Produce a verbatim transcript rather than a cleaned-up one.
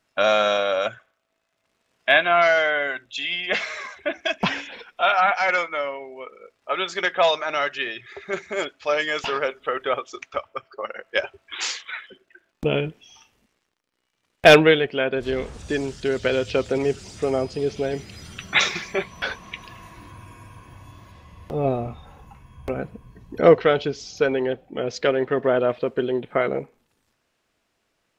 Uh, N R G. I, I don't know. I'm just gonna call him N R G. Playing as the red Protoss at the top of the corner. Yeah. Nice. I'm really glad that you didn't do a better job than me pronouncing his name. Oh, right. Oh, Crunch is sending a, a scouting probe right after building the pylon.